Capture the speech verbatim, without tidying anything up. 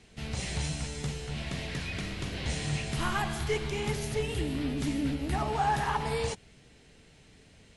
Hot sticky scenes, you know what I mean.